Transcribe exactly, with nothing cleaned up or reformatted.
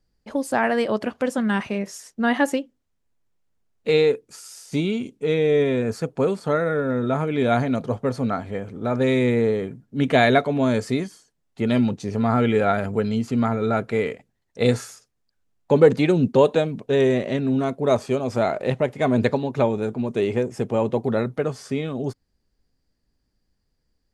Es usar de otros personajes, ¿no es así? Eh, sí, eh, se puede usar las habilidades en otros personajes. La de Micaela, como decís, tiene muchísimas habilidades buenísimas. La que es convertir un tótem eh, en una curación, o sea, es prácticamente como Claudette, como te dije, se puede autocurar, pero sin